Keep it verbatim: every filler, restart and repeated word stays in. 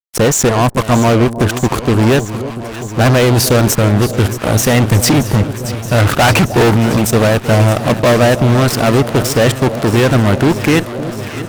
Prozesse einfach einmal wirklich strukturiert, weil wir eben so einen, so einen wirklich sehr intensiven äh, Fragebogen und so weiter abarbeiten muss, auch wirklich sehr strukturiert einmal durchgeht